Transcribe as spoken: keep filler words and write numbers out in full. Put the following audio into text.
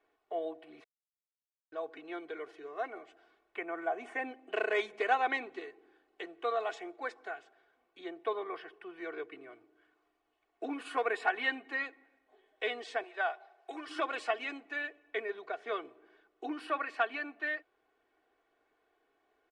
o utilizar la opinión de los ciudadanos, que nos la dicen reiteradamente en todas las encuestas y en todos los estudios de opinión. Un sobresaliente en sanidad, un sobresaliente en educación, un sobresaliente